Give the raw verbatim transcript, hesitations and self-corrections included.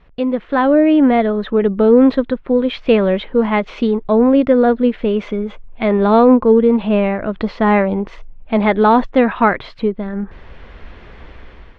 In the flowery meadows were the bones of the foolish sailors who had seen only the lovely faces and long golden hair of the sirens, and had lost their hearts to them.